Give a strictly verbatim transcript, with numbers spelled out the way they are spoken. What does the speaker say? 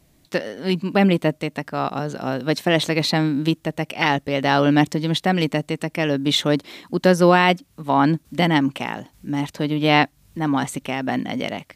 Említettétek, az, az, vagy feleslegesen vittetek el például, mert hogy most említettétek előbb is, hogy utazóágy van, de nem kell, mert hogy ugye nem alszik el benne a gyerek.